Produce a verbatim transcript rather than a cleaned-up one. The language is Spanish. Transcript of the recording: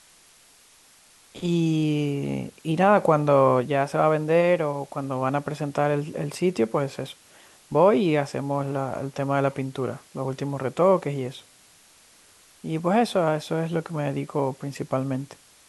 Y, y nada, cuando ya se va a vender o cuando van a presentar el, el sitio, pues eso. Voy y hacemos la- el tema de la pintura, los últimos retoques y eso. Y pues eso, a eso es lo que me dedico principalmente.